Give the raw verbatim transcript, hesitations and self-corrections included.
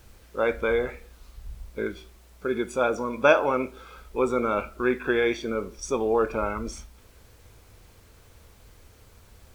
right there. There's a pretty good sized one. That one wasn't a recreation of Civil War times.